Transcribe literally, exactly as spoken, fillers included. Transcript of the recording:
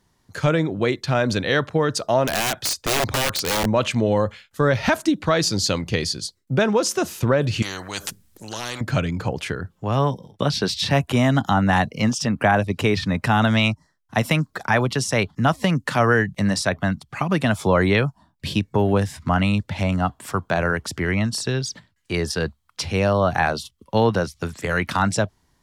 cutting wait times in airports, on apps, theme parks, and much more for a hefty price in some cases. Ben, what's the thread here with line cutting culture? Well, let's just check in on that instant gratification economy. I think I would just say nothing covered in this segment is probably going to floor you. People with money paying up for better experiences is a tale as old as the very concept.